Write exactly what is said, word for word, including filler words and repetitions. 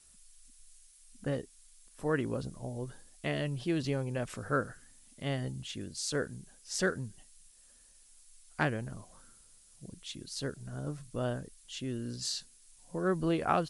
that forty wasn't old, and he was young enough for her, and she was certain, certain, I don't know what she was certain of, but she was horribly obstinate